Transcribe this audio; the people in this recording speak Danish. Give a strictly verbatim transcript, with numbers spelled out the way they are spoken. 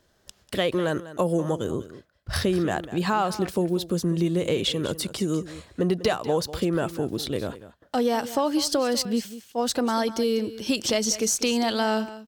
Grækenland og Romerriget. Primært. Vi har også lidt fokus på sådan lille Asien og Tyrkiet, men det er der, vores primære fokus ligger. Og ja, forhistorisk, vi forsker meget i det helt klassiske stenalder,